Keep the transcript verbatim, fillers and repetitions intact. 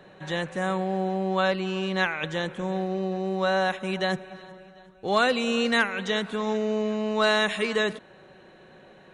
نعجة ولي نعجة واحدة ولي نعجة واحدة